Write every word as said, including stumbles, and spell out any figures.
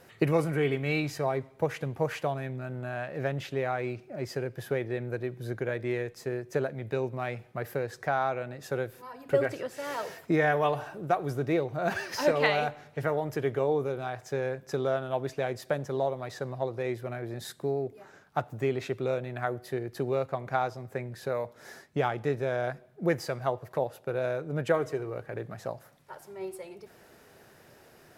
It wasn't really me, so I pushed and pushed on him, and uh, eventually I, I sort of persuaded him that it was a good idea to, to let me build my, my first car, and it sort of Wow, you progressed. Built it yourself? Yeah, well, that was the deal. so okay. uh, if I wanted to go, then I had to, to learn, and obviously I'd spent a lot of my summer holidays when I was in school yeah. at the dealership learning how to, to work on cars and things. So yeah, I did, uh, with some help of course, but uh, the majority of the work I did myself. That's amazing.